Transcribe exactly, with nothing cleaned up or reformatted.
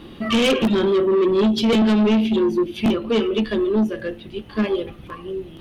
Te impamyabumenyi y'ikirenga muri filozofi yakuye muri Kaminuza Gatolika ya Louvain.